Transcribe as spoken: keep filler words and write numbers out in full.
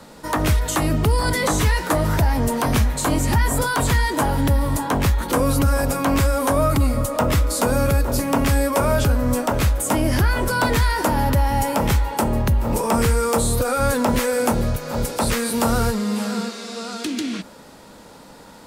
Чи буде ще кохання, чи згасло вже давно? Хто знайде мене в вогні, серед тіней бажання? Циганко, нагадай моє останнє зізнання.